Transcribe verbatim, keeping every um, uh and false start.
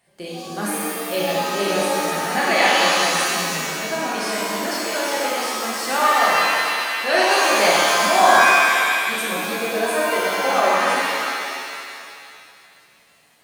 ていきます。映画、映画好きな方や映画好きな方も一緒に楽しくおしゃべりしましょう。ということで、もういつも聞いてくださっている方は